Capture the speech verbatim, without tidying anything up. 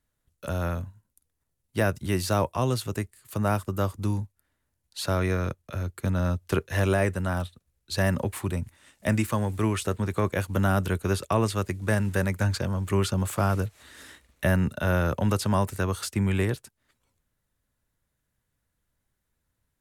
Uh, ja, je zou alles wat ik vandaag de dag doe, zou je uh, kunnen ter- herleiden naar zijn opvoeding. En die van mijn broers, dat moet ik ook echt benadrukken. Dus alles wat ik ben, ben ik dankzij mijn broers en mijn vader. En uh, omdat ze me altijd hebben gestimuleerd.